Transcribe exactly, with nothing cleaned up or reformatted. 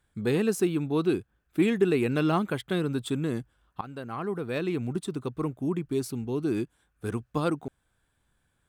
வேலை செய்யும்போது ஃபீல்டுல என்னெல்லாம் கஷ்டம் இருந்துச்சுன்னு அந்த நாளோட வேலைய முடிச்சதுக்கு அப்புறம் கூடி பேசும்போது வெறுப்பா இருக்கும்.